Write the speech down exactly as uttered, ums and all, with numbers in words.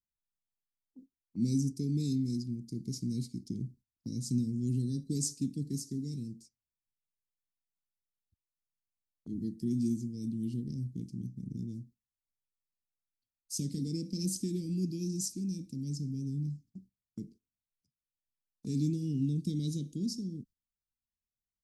Mas o teu main mesmo, o teu personagem que tu fala assim, não, vou jogar com esse aqui porque esse aqui eu garanto. Eu acredito, o Vladimir jogar com ele também, é legal. Só que agora parece que ele mudou as skills, né? Ele tá mais roubado ainda. Ele não, não tem mais a poça?